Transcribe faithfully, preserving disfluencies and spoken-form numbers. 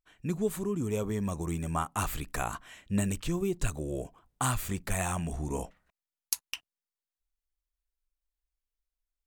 nĩguo bũrũri ũrĩa wĩ magũrũ-inĩ ma Afrika na nĩkĩo wĩtagwo Afrika ya mũhuro.